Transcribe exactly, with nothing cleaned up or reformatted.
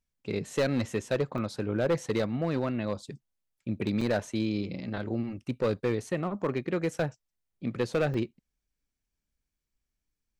que sean necesarios con los celulares sería muy buen negocio. Imprimir así en algún tipo de P V C, ¿no? Porque creo que esas impresoras di-